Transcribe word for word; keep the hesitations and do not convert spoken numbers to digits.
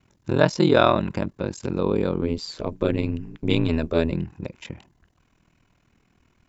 The lesser you are on campus, the lower your risk of burning, being in a burning lecture.